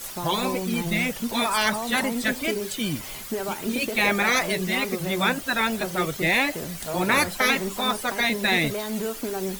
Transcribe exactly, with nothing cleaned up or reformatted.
हम ई देख कऽ आश्चर्यचकित छी। ई कैमरा एतेक जीवंत रंग सबके कोना छापि कऽ सकैत अछि।